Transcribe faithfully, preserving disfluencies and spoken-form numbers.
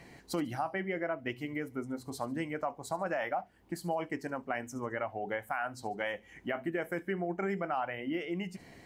सो so, यहाँ पे भी अगर आप देखेंगे, इस बिजनेस को समझेंगे तो आपको समझ आएगा कि स्मॉल किचन अप्लायंसेस वगैरह हो गए, फैंस हो गए, या आपकी जो एफ एच पी मोटर ही बना रहे हैं, ये इन्हीं